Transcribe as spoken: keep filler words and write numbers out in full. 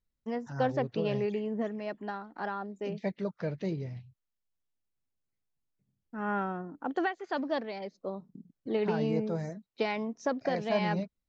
Business हाँ कर वो तो सकती है है। लेडीज घर में अपना, आराम से। इनफैक्ट लोग करते ही है। हाँ, अब तो वैसे सब कर रहे हैं इसको, हाँ ये तो लेडीज है। जेंट्स सब कर रहे ऐसा हैं नहीं है। अब।